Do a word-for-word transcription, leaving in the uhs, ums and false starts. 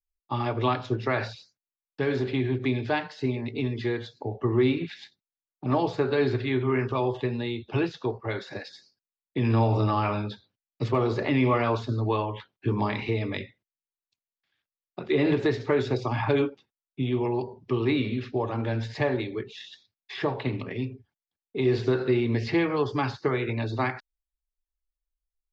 I would like to address those of you who've been vaccine injured or bereaved, and also those of you who are involved in the political process in Northern Ireland, as well as anywhere else in the world who might hear me. At the end of this process, I hope you will believe what I'm going to tell you, which shockingly is that the materials masquerading as vaccines